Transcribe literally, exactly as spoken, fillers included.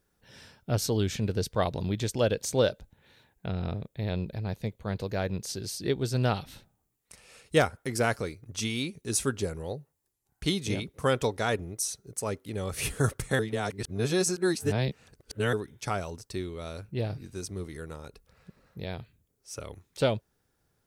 a solution to this problem. We just let it slip. Uh, and, and I think parental guidance is, it was enough. Yeah, exactly. G is for general. P G, yep. Parental guidance. It's like, you know, if you're a parent, yeah, right. Their child to uh, yeah. this movie or not. Yeah. So. So.